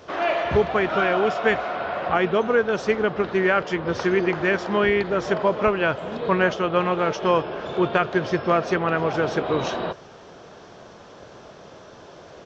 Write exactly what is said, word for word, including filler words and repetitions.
kupa i to je uspeh. A i dobro je da se igra protiv jačih, da se vidi gde smo i da se popravlja po nešto od onoga što u takvim situacijama ne može da se pruži.